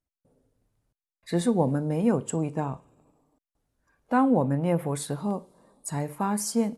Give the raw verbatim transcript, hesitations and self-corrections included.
只是我们没有注意到。当我们念佛时候，才发现